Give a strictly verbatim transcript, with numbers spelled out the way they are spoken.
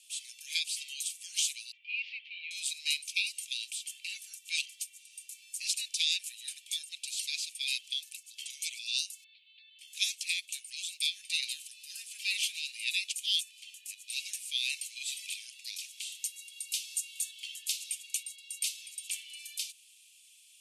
So perhaps the most versatile, easy-to-use, and maintain pumps ever built. Isn't it time for your department to specify a pump that will do it all? Contact your Rosenbauer dealer for more information on the N H pump and other fine Rosenbauer products.